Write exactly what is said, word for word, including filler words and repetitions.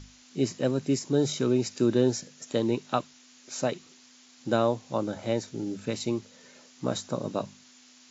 It's advertisement showing students standing upside down on their hands when refreshing, much talked about.